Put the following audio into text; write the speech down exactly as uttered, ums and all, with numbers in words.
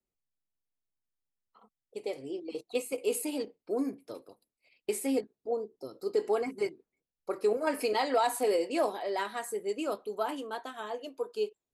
Qué terrible. Es que ese, ese es el punto, po. Ese es el punto. Tú te pones de... Porque uno al final lo hace de Dios, las haces de Dios. Tú vas y matas a alguien porque